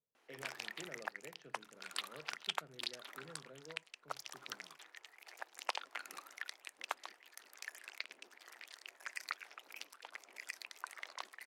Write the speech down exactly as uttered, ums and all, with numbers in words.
En Argentina, los derechos del trabajador y su familia tienen rango constitucional.